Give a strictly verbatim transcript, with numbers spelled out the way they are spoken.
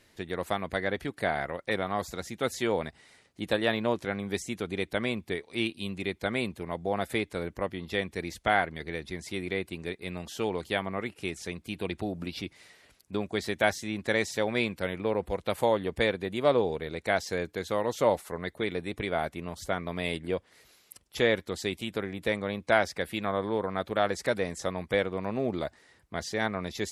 se glielo fanno pagare più caro, è la nostra situazione. Gli italiani inoltre hanno investito direttamente e indirettamente una buona fetta del proprio ingente risparmio, che le agenzie di rating e non solo chiamano ricchezza, in titoli pubblici. Dunque, se i tassi di interesse aumentano, il loro portafoglio perde di valore, le casse del tesoro soffrono e quelle dei privati non stanno meglio. Certo, se i titoli li tengono in tasca fino alla loro naturale scadenza non perdono nulla, ma se hanno necessità